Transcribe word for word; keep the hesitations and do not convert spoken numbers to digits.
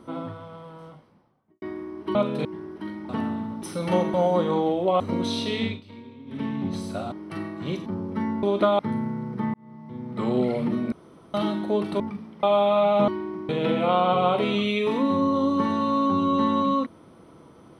てつもの世は不思議さいつだどんなことがでありう